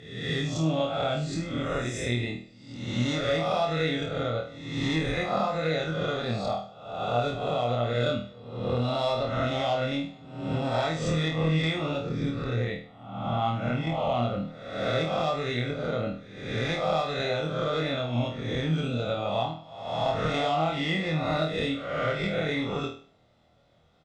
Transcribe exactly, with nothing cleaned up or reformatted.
இறைக்காதலை இருக்கிறவர் இறைக்காதலை அறுக்கிறவர் என்றார். அதற்கு அவர் அவரிடம், ஒரு மாத பணியாளனி, வாய் சொல்லிக் கொண்டே உனக்கு திருக்குறேன். நான் கண்டிப்பானவன், இறைக்காதலை எடுக்கிறவன், இறைக்காதலை அறுக்கிறவன் என உனக்கு தெரிந்திருந்ததல்லவா? அப்படியானால் ஏன் என் மனத்தை அடிக்கடையில்